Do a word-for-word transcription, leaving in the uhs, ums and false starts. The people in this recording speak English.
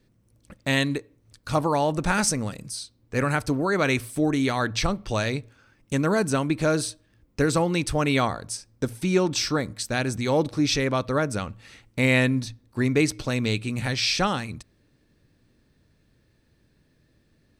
and cover all of the passing lanes. They don't have to worry about a forty-yard chunk play in the red zone because there's only twenty yards. The field shrinks. That is the old cliche about the red zone. And Green Bay's playmaking has shined.